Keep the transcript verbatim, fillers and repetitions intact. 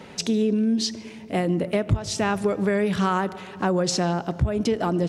schemes, and the airport staff worked very hard. I was uh, appointed on the